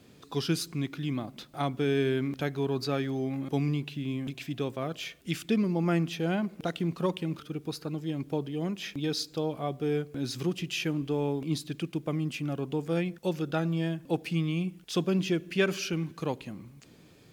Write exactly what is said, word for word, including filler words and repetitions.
korzystny klimat, aby tego rodzaju pomniki likwidować. I w tym momencie takim krokiem, który postanowiłem podjąć, jest to, aby zwrócić się do Instytutu Pamięci Narodowej o wydanie opinii, co będzie pierwszym krokiem.